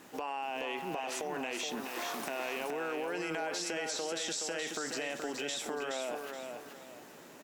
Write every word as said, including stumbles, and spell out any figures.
by by a foreign nation. Uh, you know, we're we're in the United States, so let's just say, for example, just for uh,